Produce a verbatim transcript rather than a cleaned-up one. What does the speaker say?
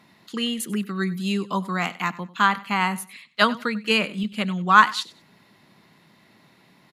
please leave a review over at Apple Podcasts. Don't forget, you can watch